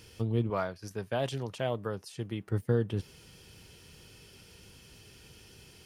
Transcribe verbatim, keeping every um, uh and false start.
among midwives is that vaginal childbirth should be preferred to